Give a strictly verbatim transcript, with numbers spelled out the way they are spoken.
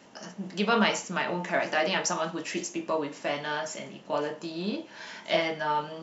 given my my own character I think I'm someone who treats people with fairness and equality and um